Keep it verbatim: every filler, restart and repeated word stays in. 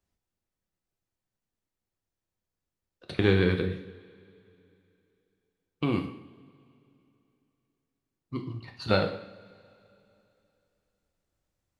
对对对对，嗯嗯，是的，